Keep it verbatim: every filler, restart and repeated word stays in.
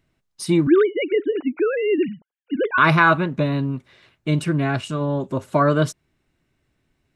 So you really think this is good? I haven't been international the farthest